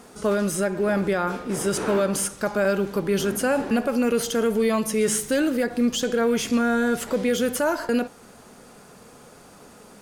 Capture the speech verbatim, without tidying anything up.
Zespołem z Zagłębia i z zespołem z K P R u Kobierzyce. Na pewno rozczarowujący jest styl, w jakim przegrałyśmy w Kobierzycach.